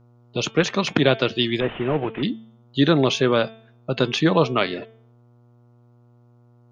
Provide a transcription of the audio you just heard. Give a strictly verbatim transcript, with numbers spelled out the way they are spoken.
Després que els pirates divideixin el botí, giren la seva atenció a les noies.